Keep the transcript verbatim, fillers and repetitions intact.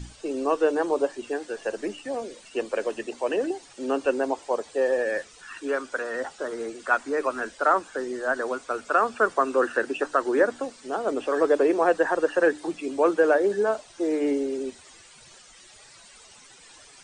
Si no tenemos deficiencia de servicio, siempre coche disponible. No entendemos por qué siempre este hincapié con el transfer y darle vuelta al transfer cuando el servicio está cubierto. Nada, nosotros lo que pedimos es dejar de ser el punching ball de la isla y